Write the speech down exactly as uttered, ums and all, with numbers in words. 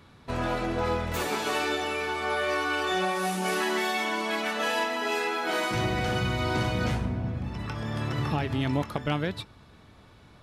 ਅੱਜ ਦੀਆਂ ਮੁੱਖ ਖਬਰਾਂ ਵਿੱਚ